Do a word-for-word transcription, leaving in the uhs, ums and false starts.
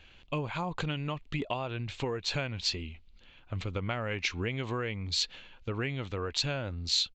Oh, how can I not be ardent for eternity, and for the marriage ring of rings, the ring of the returns?